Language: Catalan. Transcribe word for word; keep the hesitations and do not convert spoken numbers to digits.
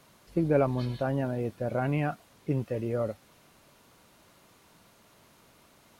Característic de la muntanya mediterrània interior.